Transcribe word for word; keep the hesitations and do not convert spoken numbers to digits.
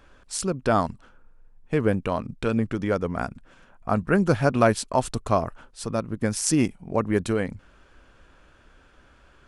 "Slip down," he went on, turning to the other man, "and bring the headlights off the car so that we can see what we are doing."